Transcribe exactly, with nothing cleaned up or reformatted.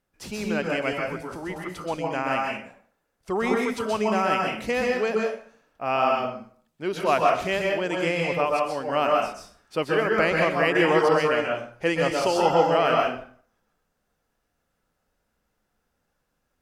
team in that game, I think, were three for twenty-nine. Three for twenty-nine. You can't win. Um, newsflash, you can't win a game without scoring runs. So if you're going to bank on Randy Arozarena hitting a solo home run,